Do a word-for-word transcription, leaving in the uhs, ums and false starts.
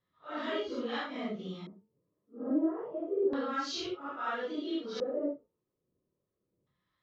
और हरी चूड़ियां पहनती हैं। महिलाएं इस दिन भगवान शिव और पार्वती की पूजा